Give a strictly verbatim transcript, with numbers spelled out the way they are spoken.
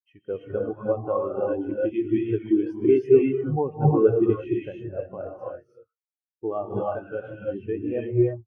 Ко всему хватало удачи пережить такую встречу, можно было пересчитать на пальцах. Плавным кошачьим движением